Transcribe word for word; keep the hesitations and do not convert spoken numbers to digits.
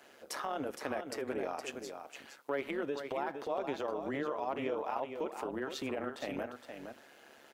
a ton of connectivity options. Right here, this black plug is our rear audio output for rear seat entertainment.